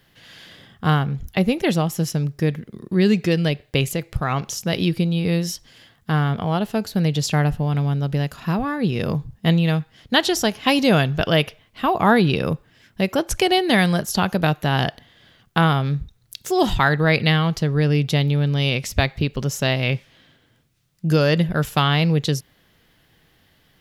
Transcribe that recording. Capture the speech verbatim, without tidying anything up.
Um, I think there's also some good, really good, like basic prompts that you can use. Um, a lot of folks, when they just start off a one-on-one, they'll be like, how are you? And, you know, not just like, how you doing, but like, how are you? Like, let's get in there and let's talk about that. Um, it's a little hard right now to really genuinely expect people to say good or fine, which is